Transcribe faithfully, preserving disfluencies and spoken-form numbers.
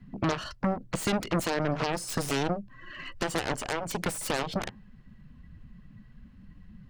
machten, sind in seinem Haus zu sehen, das er als einziges Zeichen